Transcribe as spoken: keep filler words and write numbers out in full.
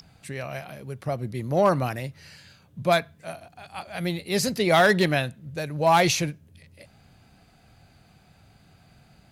You know, it would probably be more money. But, uh, I mean, isn't the argument that why should